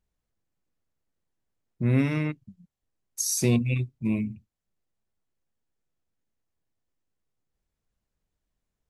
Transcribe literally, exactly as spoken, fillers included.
Hum, sim, sim.